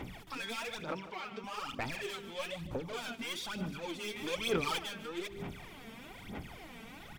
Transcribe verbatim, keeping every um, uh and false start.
අනගාരിക ධර්මපාලතුමා පැහැදිලිව කියවනේ ඔබ දේශද්‍රෝහී නොවි රාජද්‍රෝහී